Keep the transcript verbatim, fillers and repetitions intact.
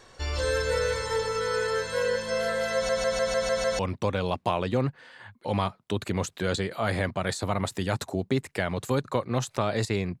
On todella paljon. Oma tutkimustyösi aiheen parissa varmasti jatkuu pitkään, mutta voitko nostaa esiin